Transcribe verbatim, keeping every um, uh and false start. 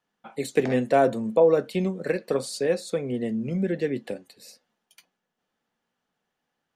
ha experimentado un paulatino retroceso en el número de habitantes.